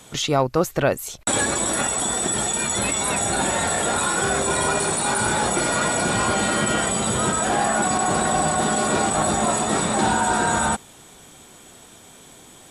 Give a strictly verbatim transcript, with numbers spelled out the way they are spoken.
și autostrăzi.